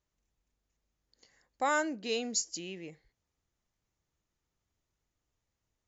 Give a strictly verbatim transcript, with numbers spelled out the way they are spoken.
пан геймс тиви